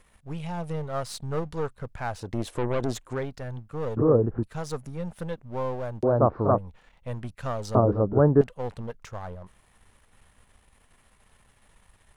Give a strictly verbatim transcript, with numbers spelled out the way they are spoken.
We have in us nobler capacities for what is great and good, good. because of the infinite woe and when suffering, and because of the blended ultimate triumph.